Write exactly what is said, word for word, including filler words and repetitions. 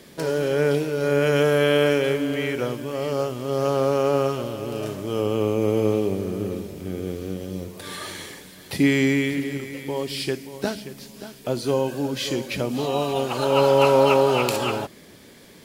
تیر با شدت از آغوش کمان